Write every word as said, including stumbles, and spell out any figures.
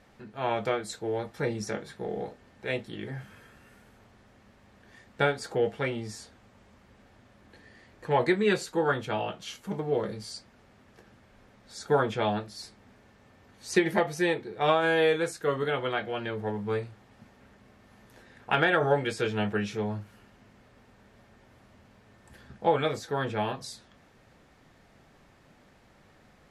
Oh, don't score. Please don't score. Thank you. Don't score, please. Come on, give me a scoring chance for the boys. Scoring chance. seventy-five percent. Uh, let's go. We're going to win like one nil probably. I made a wrong decision, I'm pretty sure. Oh, another scoring chance.